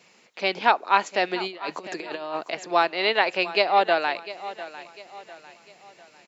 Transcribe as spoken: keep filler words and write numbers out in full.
can help us family like go together as one, and then like can get all the like